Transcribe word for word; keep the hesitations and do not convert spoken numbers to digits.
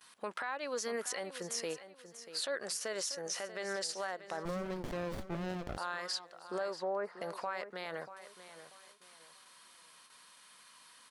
When Prouty was in its infancy, certain citizens had been misled by Mormon Joe's mild eyes, low voice, and quiet manner.